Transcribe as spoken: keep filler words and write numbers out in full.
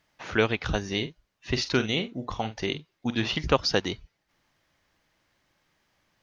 fleurs écrasées, festonnées ou crantées, ou de fils torsadés.